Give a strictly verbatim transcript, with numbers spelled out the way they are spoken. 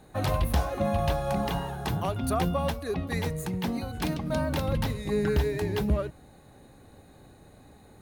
On top of the beat, you give melody, yeah.